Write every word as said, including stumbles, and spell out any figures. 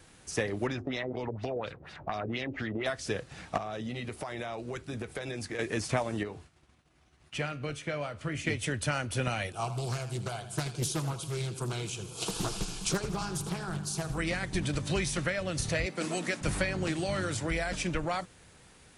Say, what is the angle of the bullet, uh, the entry, the exit. Uh, you need to find out what the defendant is telling you. John Butchko, I appreciate your time tonight. I will have you back. Thank you so much for the information. Trayvon's parents have reacted to the police surveillance tape, and we'll get the family lawyer's reaction to Robert.